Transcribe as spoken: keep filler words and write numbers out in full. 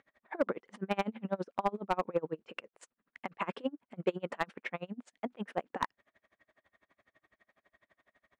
Herbert is a man who knows all about railway tickets, and packing, and being in time for trains, and things like that.